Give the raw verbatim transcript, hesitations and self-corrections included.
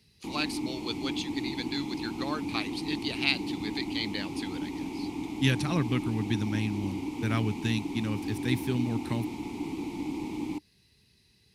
flexible with what you can even do with your guard pipes if you had to, if it came down to it, I guess. Yeah, Tyler Booker would be the main one that I would think, you know, if, if they feel more comfortable